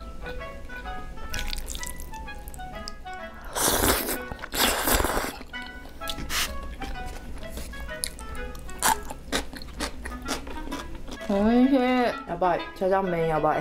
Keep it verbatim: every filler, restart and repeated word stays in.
おいしい。やばい。ジャジャン麺やばい。